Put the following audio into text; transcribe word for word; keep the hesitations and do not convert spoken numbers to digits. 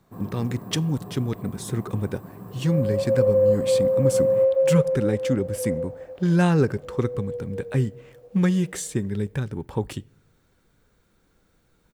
ꯇꯥꯡꯒꯤ ꯆꯃꯣꯠ ꯆꯃꯣꯠꯅꯕ ꯁꯔꯨꯛ ꯑꯃꯗ ꯌꯨꯝ ꯂꯩꯖꯗꯕ ꯃꯤꯑꯣꯏꯁꯤꯡ ꯑꯃꯁꯨꯡ ꯗ꯭ꯔꯒꯇ ꯂꯥꯏꯆꯨꯔꯕꯁꯤꯡꯕꯨ ꯂꯥꯜꯂꯒ ꯊꯣꯔꯛꯄ ꯃꯇꯝꯗ ꯑꯩ ꯃꯌꯦꯛ ꯁꯦꯡꯅ ꯂꯩꯇꯥꯗꯕ ꯐꯥꯎꯈꯤ꯫